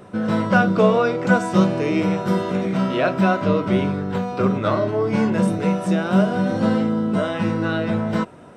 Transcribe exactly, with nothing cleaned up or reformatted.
Такої красоти, яка тобі дурному і не сниться.